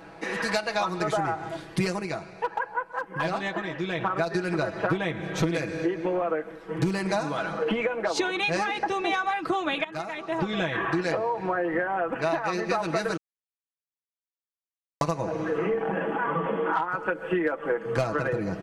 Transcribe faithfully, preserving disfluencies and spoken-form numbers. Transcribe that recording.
তুই গানটা গা থেকে শুনি, তুই এখনই গা, এখনই এখনই দুই লাইন গা, দুই লাইন গা, দুই লাইন শুনি লাইন, ঈদ মোবারক, দুই লাইন গা, কি গান গাবো? শুনি ভাই তুমি আমার ঘুম, এই গানটা গাইতে হবে, দুই লাইন, দুই লাইন। ও মাই গড, গা গা গা কথা কও। আচ্ছা ঠিক আছে, গা তাড়াতাড়ি গা।